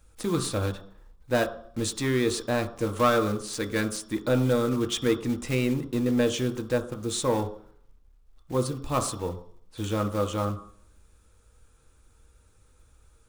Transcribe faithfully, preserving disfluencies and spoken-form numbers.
Suicide, that mysterious act of violence against the unknown which may contain in a measure the death of the soul, was impossible to Jean Valjean.